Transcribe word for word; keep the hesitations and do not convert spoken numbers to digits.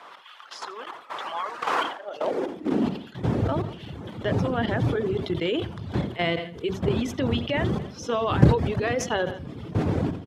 soon, tomorrow, I don't know. Well, that's all I have for you today. And it's the Easter weekend, so I hope you guys have